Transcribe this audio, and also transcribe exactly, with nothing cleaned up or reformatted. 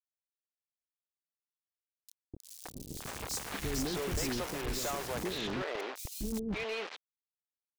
So to make something that sounds like a string, you need